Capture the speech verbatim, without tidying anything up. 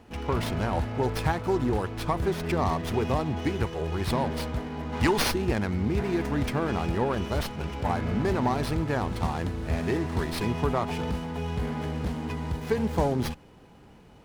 personnel will tackle your toughest jobs with unbeatable results. You'll see an immediate return on your investment by minimizing downtime and increasing production. FinFoam's